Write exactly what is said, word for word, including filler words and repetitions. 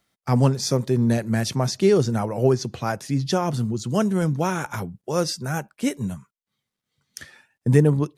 I wanted something that matched my skills, and I would always apply to these jobs and was wondering why I was not getting them. And then it w-